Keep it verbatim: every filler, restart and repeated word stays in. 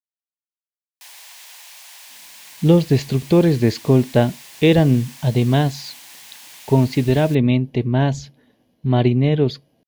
Los destructores de escolta eran, además, considerablemente más marineros